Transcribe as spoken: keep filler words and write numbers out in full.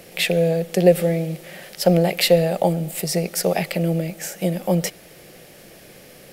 lecturer delivering some lecture on physics or economics, you know, on